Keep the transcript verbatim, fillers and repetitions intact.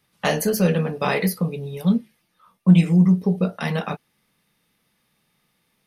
Also sollte man beides kombinieren und die Voodoo-Puppe eine